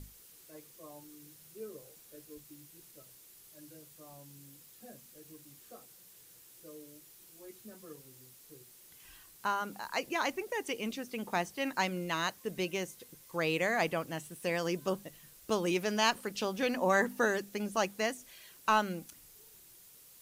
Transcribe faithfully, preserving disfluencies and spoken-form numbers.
Like from zero, that will be distance, and then from ten, that will be trust. So which number will you choose? Um, I, yeah, I think that's an interesting question. I'm not the biggest grader. I don't necessarily be- believe in that for children or for things like this. Um,